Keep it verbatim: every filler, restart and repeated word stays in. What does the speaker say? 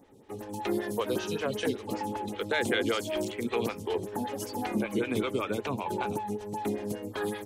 我再试一下这个吧，这个戴起来就要轻轻松很多，感觉哪个表带更好看呢？